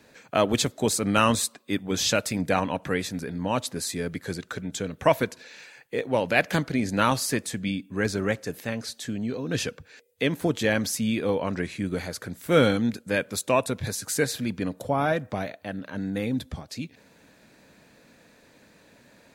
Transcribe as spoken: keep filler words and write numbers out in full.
uh, which of course announced it was shutting down operations in March this year because it couldn't turn a profit. It, well, that company is now set to be resurrected thanks to new ownership. M four Jam C E O Andre Hugo has confirmed that the startup has successfully been acquired by an unnamed party.